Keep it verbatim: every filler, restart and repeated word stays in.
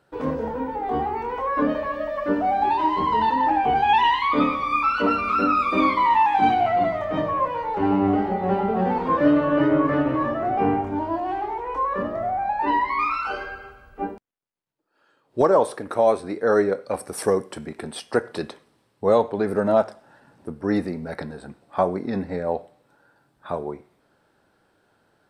What else can cause the area of the throat to be constricted? Well, believe it or not, the breathing mechanism, how we inhale, how we